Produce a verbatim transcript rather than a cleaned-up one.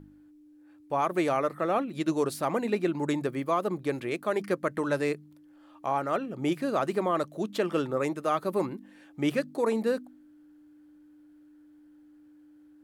பார்வையாளர்களால் இது ஒரு சமநிலையில் முடிந்த விவாதம் என்றே கணிக்கப்பட்டுள்ளது. ஆனால் மிக அதிகமான கூச்சல்கள் நிறைந்ததாகவும் மிக குறைந்த